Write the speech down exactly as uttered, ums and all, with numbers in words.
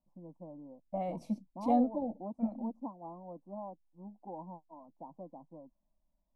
这个策略。对，全全部我我抢、嗯、我抢完我之后，如果哈假设假设